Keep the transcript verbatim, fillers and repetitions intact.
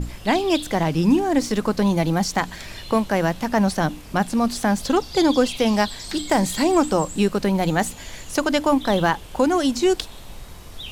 来月からリニューアルすることになりました。今回は高野さん、松本さん揃ってのご出演が一旦最後ということになります。そこで今回はこの移住